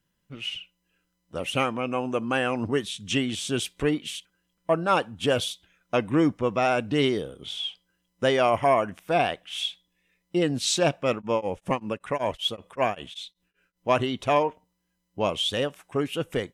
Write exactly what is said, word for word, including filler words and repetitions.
The Sermon on the Mount which Jesus preached are not just a group of ideas. They are hard facts, inseparable from the cross of Christ. What he taught was self-crucifixion.